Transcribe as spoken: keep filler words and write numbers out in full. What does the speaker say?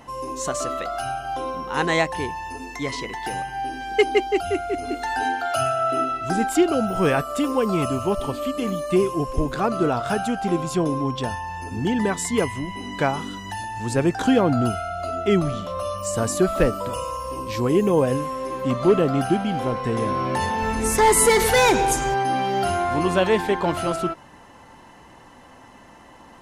Sasefe, maana yake yasherekewa. Vous étiez nombreux à témoigner de votre fidélité au programme de la radio-télévision Umoja. Mille merci à vous, car vous avez cru en nous. Et oui, ça se fête. Joyeux Noël et bonne année deux mille vingt et un. Ça se fête. Vous nous avez fait confiance tout